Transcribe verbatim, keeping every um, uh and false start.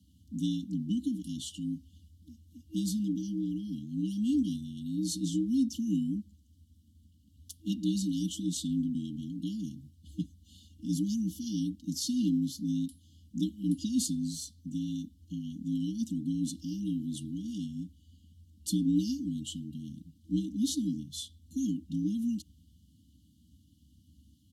the, the book of Esther isn't a Bible at all. And what I mean by that is, as you read through, it doesn't actually seem to be about God. As a matter of fact, it seems that there, in places that uh, the author goes out of his way to not mention God. I mean, listen to this. Quote, deliverance